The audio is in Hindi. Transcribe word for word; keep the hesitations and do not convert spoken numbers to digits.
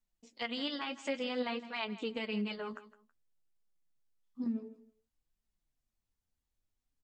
रियल लाइफ से रियल लाइफ में एंट्री करेंगे लोग। हम्म।